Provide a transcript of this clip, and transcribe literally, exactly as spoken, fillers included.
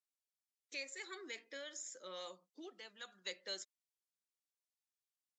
कैसे हम vectors who developed vectors